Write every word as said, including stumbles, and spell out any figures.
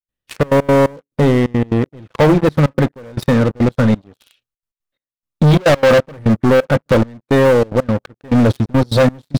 Yo, eh, El Hobbit es una precuela del Señor de los Anillos. Y ahora, por ejemplo, actualmente, o bueno, creo que en los últimos dos años